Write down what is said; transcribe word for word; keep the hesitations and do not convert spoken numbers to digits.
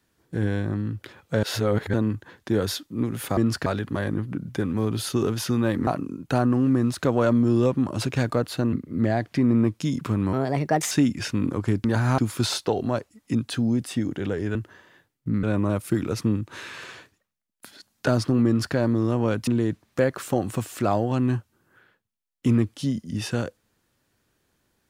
Øhm, og så kan det er også, nu er det faktisk mennesker lidt mig, den måde du sidder ved siden af. Der, der er nogle mennesker, hvor jeg møder dem, og så kan jeg godt sådan mærke din energi på en måde. Jeg kan godt se sådan, okay, jeg har, du forstår mig intuitivt eller et eller andet, når jeg føler sådan, der er sådan nogle mennesker, jeg møder, hvor jeg har en lidt back form for flagrende energi i sig,